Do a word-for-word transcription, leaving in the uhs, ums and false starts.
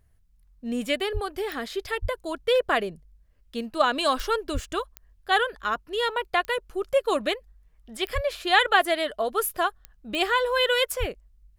নিজেদের মধ্যে হাসিঠাট্টা করতেই পারেন, কিন্তু আমি অসন্তুষ্ট কারণ আপনি আমার টাকায় ফুর্তি করবেন যেখানে শেয়ার বাজারের অবস্থা বেহাল হয়ে রয়েছে।